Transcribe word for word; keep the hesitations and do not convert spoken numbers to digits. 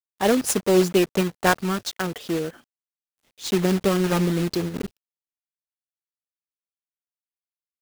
I don't suppose they think that much out here," she went on ruminatingly.